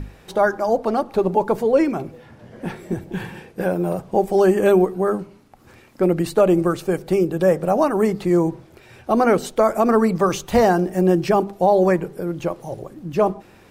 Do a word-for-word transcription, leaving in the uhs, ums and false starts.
Starting to open up to the book of Philemon. and uh, hopefully uh, we're going to be studying verse fifteen today. But I want to read to you, I'm going to start, I'm going to read verse ten and then jump all the way to, uh, jump all the way, jump